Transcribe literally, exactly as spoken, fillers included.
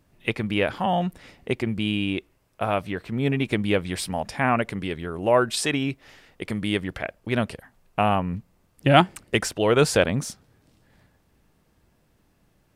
It can be at home. It can be of your community. It can be of your small town. It can be of your large city. It can be of your pet. We don't care. Um, yeah. Explore those settings.